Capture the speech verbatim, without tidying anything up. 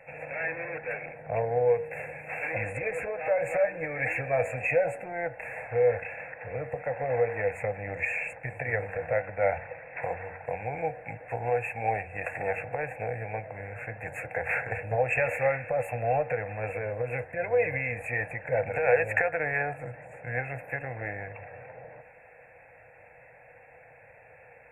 Вот. И здесь вот Александр Юрьевич у нас участвует. Вы по какой воде, Александр Юрьевич, с Петренко тогда? По-моему, по восьмой, если не ошибаюсь, но я могу ошибиться. Как. Ну, сейчас с вами посмотрим. Мы же, вы же впервые видите эти кадры. Да, эти кадры я вижу впервые.